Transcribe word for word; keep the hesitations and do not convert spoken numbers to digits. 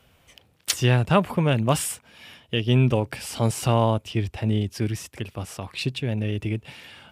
За та бүхэн маань бас яг энэ дог сонсоод тэр таны зүрх сэтгэл бас огшиж байна вэ. Тэгээд